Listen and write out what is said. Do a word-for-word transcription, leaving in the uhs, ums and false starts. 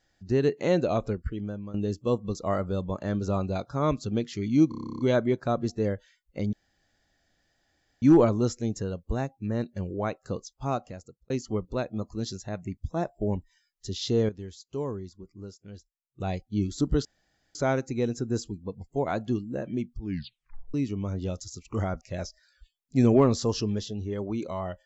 Did It and the author of Pre-Med Mondays. Both books are available on Amazon dot com, so make sure you grab your copies there. And you are listening to the Black Men in White Coats podcast, a place where Black male clinicians have the platform to share their stories with listeners like you. Super excited to get into this week, but before I do, let me please, please remind y'all to subscribe, cast. You know, we're on a social mission here. We are